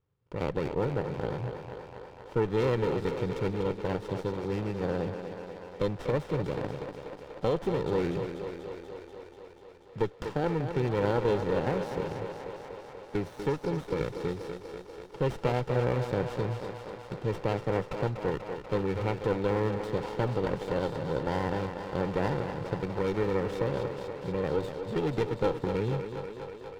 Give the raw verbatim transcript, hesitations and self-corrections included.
badly or normally. For them, it was a continual process of leaning on and trusting God. Ultimately, the common theme in all those lives is circumstances push back on our assumptions, push back on our comfort, and we have to learn to humble ourselves and rely on God, something greater than ourselves. You know, that was really difficult for me.